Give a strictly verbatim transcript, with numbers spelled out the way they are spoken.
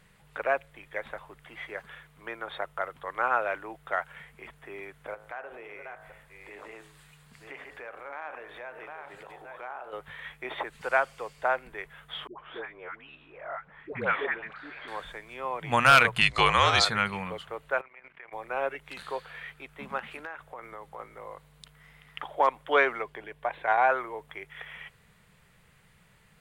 esa justicia menos acartonada, Luca, este, tratar de, de, de desterrar ya de, de los juzgados ese trato tan de su señoría, excelentísimo señor, monárquico, ¿no? Monárquico, dicen algunos, totalmente monárquico. Y te imaginas cuando cuando Juan Pueblo, que le pasa algo, que